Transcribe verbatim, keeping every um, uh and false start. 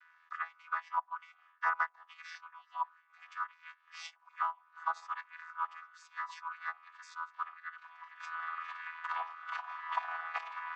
暗い場所をり、درمانی شلوغ تجاری شیبویا خواستار اخراج روسیه از شورای امنیت سازمان ملل متحد